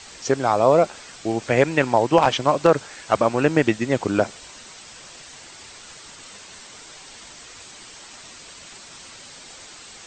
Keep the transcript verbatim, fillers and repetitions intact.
ارسم لي على ورق وفهمني الموضوع عشان اقدر ابقى ملم بالدنيا كلها.